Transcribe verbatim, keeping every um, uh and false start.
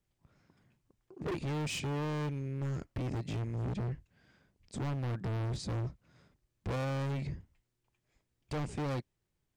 that you should not be the gym leader. It's one more door, so bye. Don't feel like